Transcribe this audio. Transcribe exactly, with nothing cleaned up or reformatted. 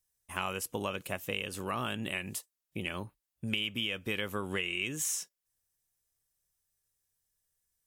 how this beloved cafe is run, and, you know, maybe a bit of a raise.